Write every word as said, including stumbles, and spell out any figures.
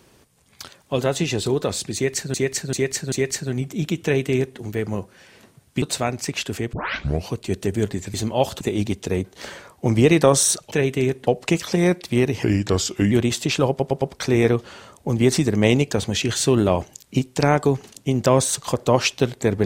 Also das ist ja so, dass bis jetzt, bis jetzt, bis jetzt, bis jetzt noch nicht eingetragen wird. Und wenn man bis zum zwanzigsten Februar machen würde, dann würde bis zum achten eingetragen. Und wäre das abgeklärt, wäre das juristisch abklären und wir sind der Meinung, dass man sich so eintragen in das Kataster der